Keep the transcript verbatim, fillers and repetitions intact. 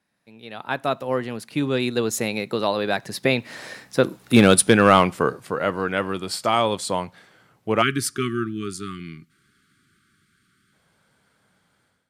You know, I thought the origin was Cuba. Hila was saying it goes all the way back to Spain. So you know, it's been around for forever and ever. The style of song. What I discovered was um,